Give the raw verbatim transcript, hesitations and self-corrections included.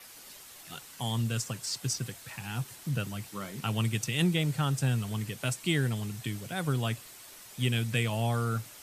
on this like specific path that like right. I want to get to in-game content, I want to get best gear, and I want to do whatever. Like, you know, they are